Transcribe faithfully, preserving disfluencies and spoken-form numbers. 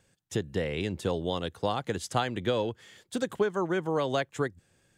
today until one o'clock. And it's time to go to the Cuivre River Electric